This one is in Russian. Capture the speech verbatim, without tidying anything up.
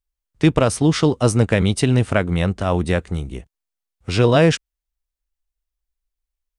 Ты прослушал ознакомительный фрагмент аудиокниги. Желаешь